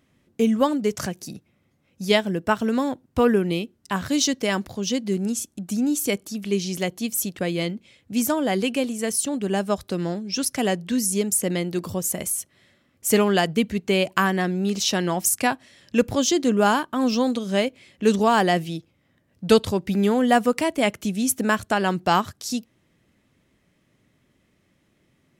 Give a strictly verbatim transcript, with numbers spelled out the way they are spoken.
est loin d'être acquis. Hier, le Parlement polonais a rejeté un projet de, d'initiative législative citoyenne visant la légalisation de l'avortement jusqu'à la douzième semaine de grossesse. Selon la députée Anna Milczanowska, le projet de loi engendrerait le droit à la vie. D'autres opinions, l'avocate et activiste Marta Lampard, qui